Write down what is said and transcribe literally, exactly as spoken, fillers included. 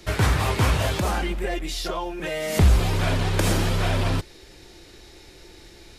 I want that body, baby, show me.